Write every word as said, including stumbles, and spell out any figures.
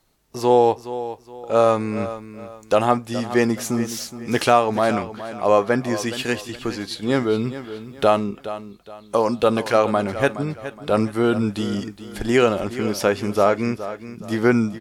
so, so ähm, ähm, dann haben die dann wenigstens, wenigstens eine klare Meinung. Meinung. Aber wenn die sich richtig positionieren würden, dann, dann, äh, und dann eine klare Meinung hätten, dann würden die Verlierer in Anführungszeichen sagen, die würden